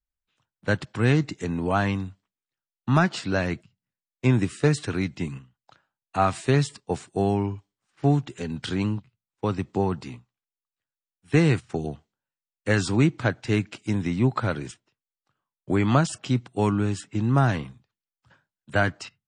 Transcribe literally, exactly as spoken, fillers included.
that bread and wine, much like in the first reading, are first of all food and drink for the body. Therefore, as we partake in the Eucharist, we must keep always in mind that